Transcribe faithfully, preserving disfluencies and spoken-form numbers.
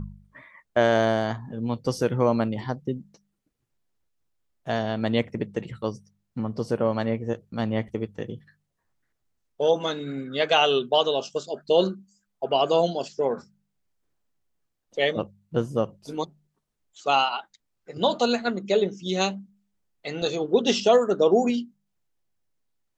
آه المنتصر هو من يحدد آه من يكتب التاريخ، قصدي المنتصر هو من يكتب من يكتب التاريخ. هو من يجعل بعض الأشخاص أبطال وبعضهم أشرار. فاهم؟ طب بالظبط. الم- فالنقطة اللي احنا بنتكلم فيها إن وجود الشر ضروري